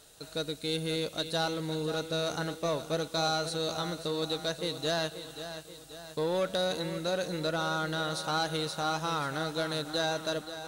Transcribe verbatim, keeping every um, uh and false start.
कत केहे अचाल मूरत अनुभव प्रकाश अमतोज कहे जय कोट इंद्र इंद्राण साहि साहान गणित जय तर